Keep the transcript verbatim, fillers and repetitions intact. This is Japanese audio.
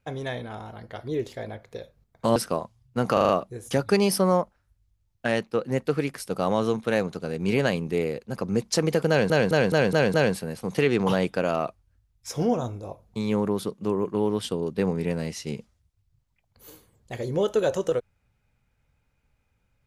あ、見ないな、なんか見る機会なくて。あ、ですか。なんか、ですね。逆にその、えっと、ネットフリックスとかアマゾンプライムとかで見れないんで、なんかめっちゃ見たくなる、なる、なる、なる、なる、なるんですよね。そのテレビもなあ、いから、そうなんだ。金曜ロードショー、ロロードショーでも見れないし。なんか妹がトトロ